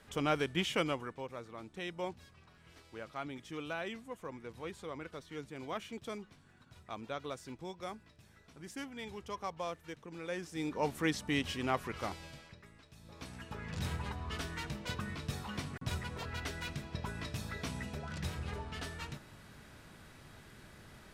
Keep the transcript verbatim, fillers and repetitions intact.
to another edition of Reporters Roundtable. We are coming to you live from the Voice of America studios in Washington. I'm Douglas Mpuga. This evening we'll talk about the criminalizing of free speech in Africa.